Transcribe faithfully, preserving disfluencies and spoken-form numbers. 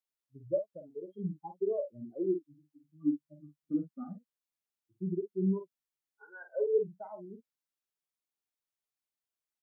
بالظبط انا بروح المحاضره يعني اول ثلاث ساعات في بريك في النص، انا اول ساعه ونص